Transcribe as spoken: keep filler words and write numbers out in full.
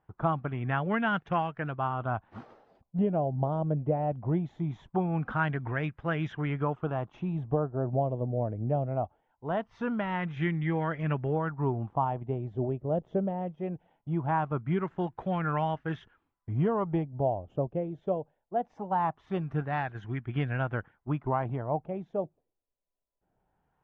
company. Now, we're not talking about a, you know, mom and dad greasy spoon kind of great place where you go for that cheeseburger at one in the morning. No, no, no. Let's imagine you're in a boardroom five days a week. Let's imagine you have a beautiful corner office. You're a big boss, okay? So let's lapse into that as we begin another week right here, okay? So